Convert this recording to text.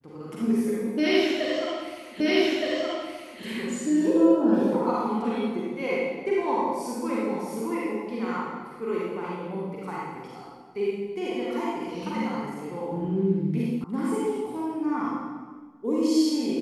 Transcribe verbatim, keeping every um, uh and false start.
とこだったんですよ。え、え、すごい。「いいのか、ほんとに」って言って、でも、すごいもう、すごいおっきな袋いっぱいに持って帰ってきたって言って、で、帰ってきて食べたんですけど、うん。びなぜにこんな美味しい